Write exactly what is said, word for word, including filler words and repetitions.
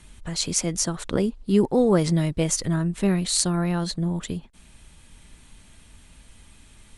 she said softly. "You always know best, and I'm very sorry I was naughty."